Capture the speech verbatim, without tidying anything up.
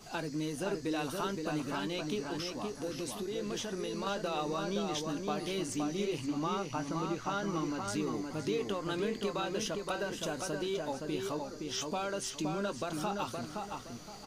ارگنیزر بلال خان په نگرانی کې وشوه. د دستوري مشر میلمه د عوامي نېشنل پارټۍ ضلعي رهنما قاسم علي خان محمدزي و. په دې ټورنمنټ کې بعد شپږ قدر چارصدي او پیښور شپاړس ټیمونه برخه اخلي.